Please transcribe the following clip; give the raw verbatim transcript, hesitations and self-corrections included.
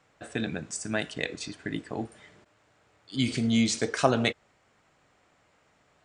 filaments to make it, which is pretty cool. You can use the colour mix